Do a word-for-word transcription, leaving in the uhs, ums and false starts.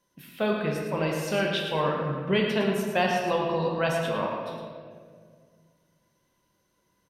focused on a search for Britain's best local restaurant.